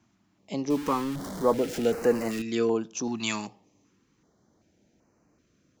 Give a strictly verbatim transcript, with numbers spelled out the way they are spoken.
Andrew Phang, Robert Fullerton and Leo Choo Neo.